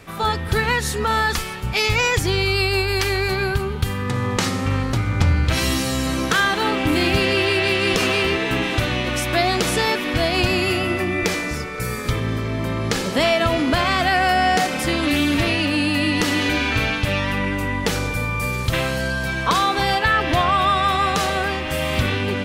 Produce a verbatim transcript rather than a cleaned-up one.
For Christmas is here. I don't need expensive things, they don't matter to me. All that I want